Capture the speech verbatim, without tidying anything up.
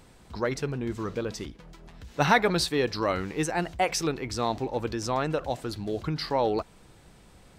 greater maneuverability. The Haggomosphere drone is an excellent example of a design that offers more control